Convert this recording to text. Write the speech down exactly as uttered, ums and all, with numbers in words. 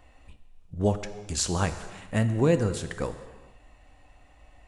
What is life and where does it go?